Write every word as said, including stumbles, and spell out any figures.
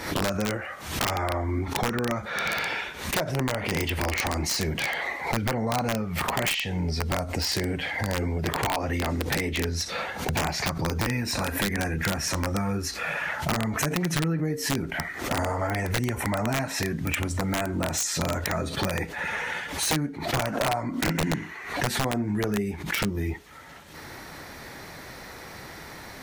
leather um, Cordura Captain America Age of Ultron suit. There's been a lot of questions about the suit and with the quality on the pages the past couple of days, so I figured I'd address some of those, because um, I think it's a really great suit. Um, I made a video for my last suit, which was the Manless uh, cosplay suit, but um, this one really, truly